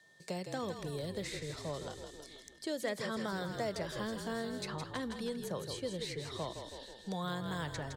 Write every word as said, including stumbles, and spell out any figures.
该道别的时候了。就在他们带着憨憨朝岸边走去的时候，莫安娜转